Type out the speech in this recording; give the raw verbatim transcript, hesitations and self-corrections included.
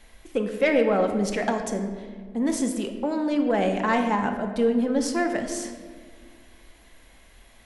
I think very well of Mister Elton, and this is the only way I have of doing him a service.